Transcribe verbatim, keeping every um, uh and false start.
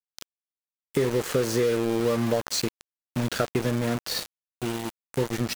Eu vou fazer o unboxing muito rapidamente e vou-vos mostrar.